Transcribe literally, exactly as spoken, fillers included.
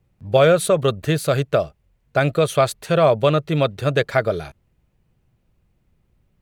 ବୟସ ବୃଦ୍ଧି ସହିତ, ତାଙ୍କ ସ୍ୱାସ୍ଥ୍ୟର ଅବନତି ମଧ୍ୟ ଦେଖାଗଲା ।